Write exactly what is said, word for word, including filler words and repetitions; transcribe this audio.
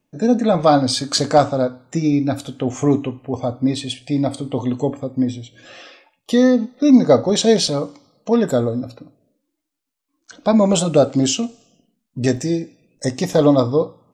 δεν αντιλαμβάνεσαι ξεκάθαρα τι είναι αυτό το φρούτο που θα τμίσεις, τι είναι αυτό το γλυκό που θα τμίσεις. Και δεν είναι κακό, ίσα ίσα πολύ καλό είναι αυτό. Πάμε όμως να το ατμίσω, γιατί εκεί θέλω να δω